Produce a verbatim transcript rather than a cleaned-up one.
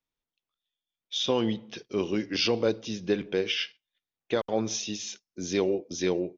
cent huit rue Jean-Baptiste Delpech, quarante-six, zéro zéro